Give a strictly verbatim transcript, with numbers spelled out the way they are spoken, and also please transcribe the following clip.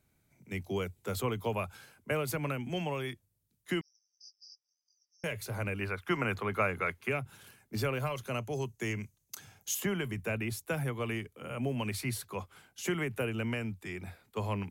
Niin kuin, että se oli kova. Meillä oli semmoinen, mummolla oli yhdeksän hänen lisäksi, kymmenet oli kaiken kaikkiaan. Niin se oli hauskana, puhuttiin Sylvitädistä, joka oli äh, mummoni sisko. Sylvitädille mentiin tuohon